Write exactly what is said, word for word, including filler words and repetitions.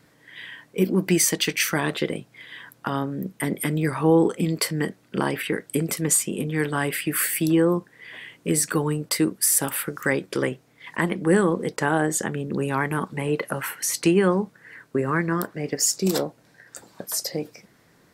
It would be such a tragedy. Um, and, and your whole intimate life, your intimacy in your life, you feel is going to suffer greatly. And it will, it does. I mean, we are not made of steel. We are not made of steel. Let's take